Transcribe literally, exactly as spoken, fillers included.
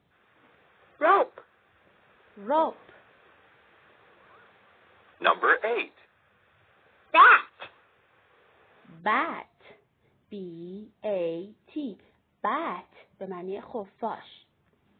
Rope. Rope. Number eight. Bat. Bat. B A T. Bat به معنی خفاش.